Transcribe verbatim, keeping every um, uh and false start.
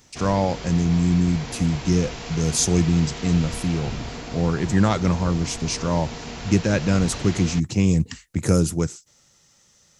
straw, and then you need to get the soybeans in the field. Or if you're not going to harvest the straw, get that done as quick as you can, because with